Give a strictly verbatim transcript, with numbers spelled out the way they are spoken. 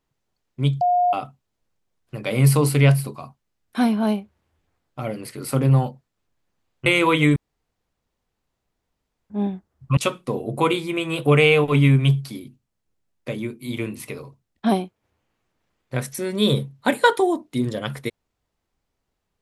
ミッがなんか演奏するやつとかはいはい。あるんですけど、それの礼を言う、うん。ちょっと怒り気味にお礼を言うミッキーがいるいるんですけど、だかはい。ら普通にありがとうって言うんじゃなくて、